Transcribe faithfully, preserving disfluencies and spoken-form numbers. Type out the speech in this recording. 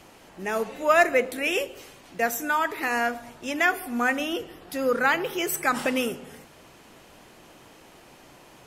Now poor Vetri does not have enough money to run his company.